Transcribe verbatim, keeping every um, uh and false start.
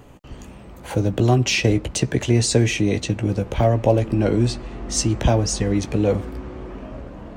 For the blunt shape typically associated with a parabolic nose, see Power series below.